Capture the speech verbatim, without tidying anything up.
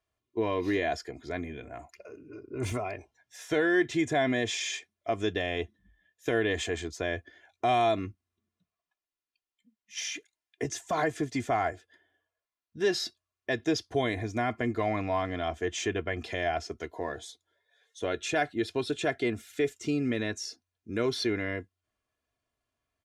Well, re-ask him because I need to know. Uh, fine. Third tea time-ish of the day. Third-ish, I should say. Um, it's five fifty-five. This, at this point, has not been going long enough. It should have been chaos at the course. So I check. You're supposed to check in fifteen minutes, no sooner.